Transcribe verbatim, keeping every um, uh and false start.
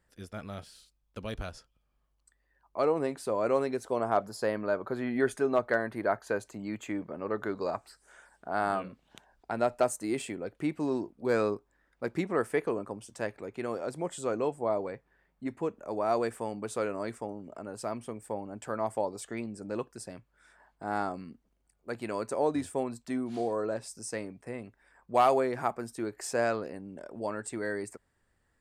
is that not the bypass? I don't think so. I don't think it's going to have the same level because you're still not guaranteed access to YouTube and other Google apps, um, yeah. and that that's the issue. Like people will, like people are fickle when it comes to tech. Like you know, as much as I love Huawei, you put a Huawei phone beside an iPhone and a Samsung phone and turn off all the screens, and they look the same. Um, like you know, it's all these phones do more or less the same thing. Huawei happens to excel in one or two areas.